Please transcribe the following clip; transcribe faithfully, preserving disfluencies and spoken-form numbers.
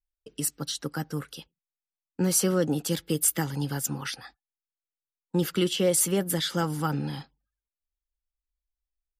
из-под штукатурки. Но сегодня терпеть стало невозможно. Не включая свет, зашла в ванную.